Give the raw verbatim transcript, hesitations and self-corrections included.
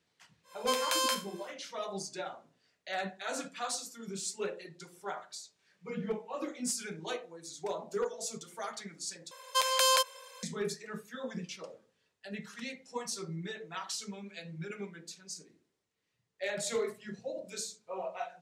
And what happens is the light travels down, and as it passes through the slit, it diffracts. But you have other incident light waves as well. They're also diffracting at the same time. These waves interfere with each other, and they create points of maximum and minimum intensity. And so if you hold this uh,